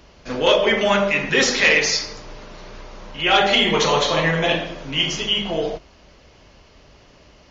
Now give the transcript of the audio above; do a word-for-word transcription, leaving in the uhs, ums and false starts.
And what we want in this case, E I P, which I'll explain here in a minute, needs to equal